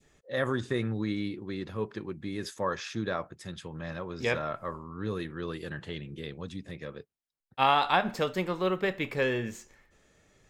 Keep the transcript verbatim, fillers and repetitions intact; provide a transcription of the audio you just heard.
everything we we had hoped it would be as far as shootout potential. Man, that was yep. uh, a really, really entertaining game. What did you think of it? Uh, I'm tilting a little bit because